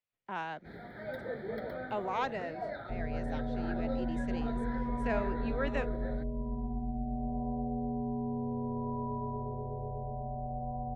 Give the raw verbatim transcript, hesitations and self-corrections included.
Um, a lot of areas actually, you had eighty cities. So you were the